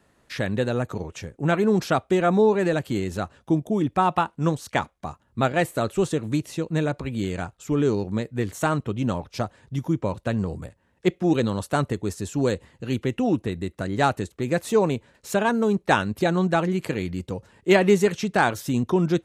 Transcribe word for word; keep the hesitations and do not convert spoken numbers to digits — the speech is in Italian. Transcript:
Scende dalla croce. Una rinuncia per amore della Chiesa, con cui il Papa non scappa, ma resta al suo servizio nella preghiera sulle orme del santo di Norcia di cui porta il nome. Eppure, nonostante queste sue ripetute e dettagliate spiegazioni, saranno in tanti a non dargli credito e ad esercitarsi in congetture